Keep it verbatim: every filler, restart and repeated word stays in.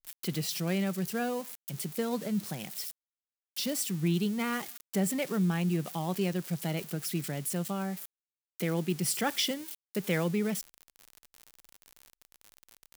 to destroy and overthrow, and to build and plant. Just reading that, doesn't it remind you of all the other prophetic books we've read so far? There will be destruction, but there will be restoration.